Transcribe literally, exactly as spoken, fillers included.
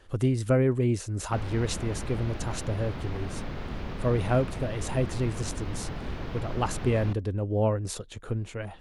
For these very reasons had Eurystheus given the task to Hercules, for he hoped that his hated existence would at last be ended in a war in such a country.